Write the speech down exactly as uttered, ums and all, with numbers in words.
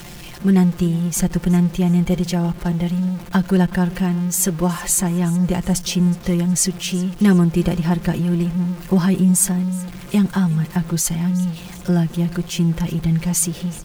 Menanti satu penantian yang tiada jawapan darimu. Aku lakarkan sebuah sayang di atas cinta yang suci, namun tidak dihargai olehmu. Wahai insan yang amat aku sayangi, lagi aku cintai dan kasihi.